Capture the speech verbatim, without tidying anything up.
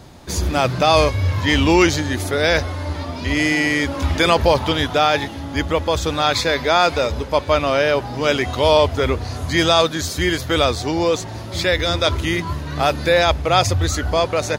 Esse Natal de luz e de fé, e tendo a oportunidade de proporcionar a chegada do Papai Noel no helicóptero, de ir lá os desfiles pelas ruas, chegando aqui até a praça principal para